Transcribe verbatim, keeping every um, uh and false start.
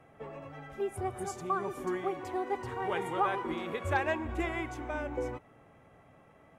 Please let's Christine, not fight. You're free. Wait till the time when is will right. that be? It's an engagement.